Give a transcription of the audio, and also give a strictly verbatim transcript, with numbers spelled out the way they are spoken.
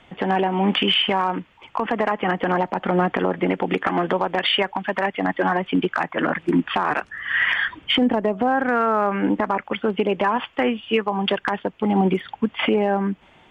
Naționale a Muncii și a Confederația Națională a Patronatelor din Republica Moldova, dar și a Confederația Națională a Sindicatelor din țară. Și, într-adevăr, pe parcursul zilei de astăzi vom încerca să punem în discuție